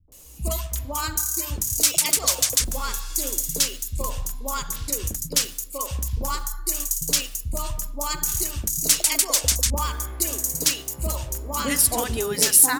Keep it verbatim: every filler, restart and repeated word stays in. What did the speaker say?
One, two, three, and go. One, two, three, four. One, two, three, four. One, two, three, four. One, two, three, and go. One, two, three, four. One, this audio is a sample.